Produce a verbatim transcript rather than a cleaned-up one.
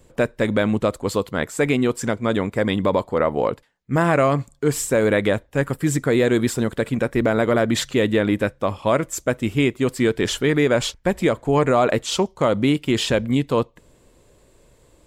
tettekben mutatkozott meg. Szegény Jocinak nagyon kemény babakora volt. Mára összeöregedtek, a fizikai erőviszonyok tekintetében legalábbis kiegyenlített a harc. Peti hét, Joci öt és fél éves. Peti a korral egy sokkal békésebb, nyitott